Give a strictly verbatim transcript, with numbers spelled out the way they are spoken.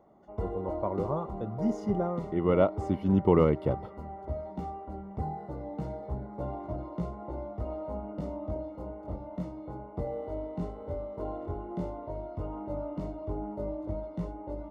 Donc on en reparlera d'ici là. Et voilà, c'est fini pour le récap.